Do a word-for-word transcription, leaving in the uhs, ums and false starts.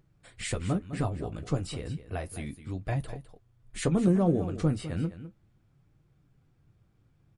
什么让我们赚钱？来自于 Ru Battle。什么能让我们赚钱呢？